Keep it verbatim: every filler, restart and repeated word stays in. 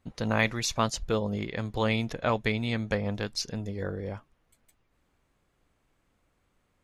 denied responsibility and blamed Albanian bandits in the area.